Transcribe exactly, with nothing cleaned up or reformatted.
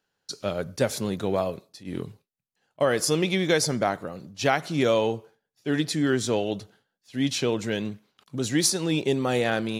uh, definitely go out to you. All right, so let me give you guys some background. Jackie O, thirty-two years old, three children, was recently in Miami